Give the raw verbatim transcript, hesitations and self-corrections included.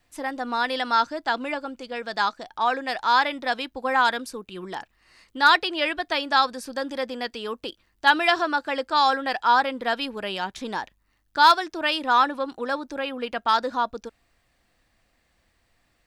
சிறந்த மாநிலமாக தமிழகம் திகழ்வதாக ஆளுநர் ஆர் என் ரவி புகழாரம் சூட்டியுள்ளார். நாட்டின் எழுபத்தைந்தாவது சுதந்திர தினத்தையொட்டி தமிழக மக்களுக்கு ஆளுநர் ஆர் என் ரவி உரையாற்றினார். காவல்துறை, ராணுவம், உளவுத்துறை உள்ளிட்ட பாதுகாப்புத்துறை